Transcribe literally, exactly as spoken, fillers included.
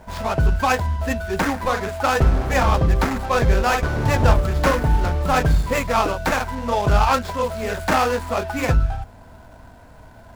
Schwarz und weiß sind wir super gestylt. Wir haben den Fußball geliked, nehmen dafür stundenlang Zeit. Egal ob treffen oder anstoßen, hier ist alles halbiert.